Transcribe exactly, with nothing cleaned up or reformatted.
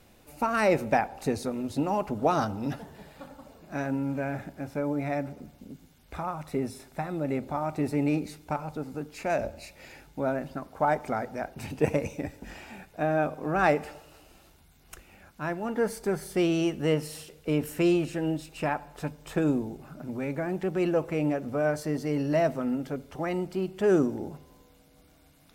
five baptisms, not one. And uh, so we had parties, family parties in each part of the church. Well, it's not quite like that today. uh, right. I want us to see this Ephesians chapter two, and we're going to be looking at verses eleven to twenty-two.